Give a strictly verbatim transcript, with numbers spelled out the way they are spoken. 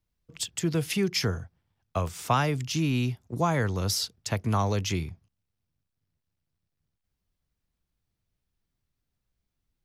to the future of five G wireless technology.